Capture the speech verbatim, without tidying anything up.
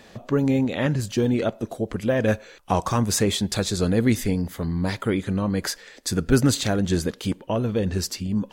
upbringing and his journey up the corporate ladder, our conversation touches on everything from macroeconomics to the business challenges that keep Oliver and his team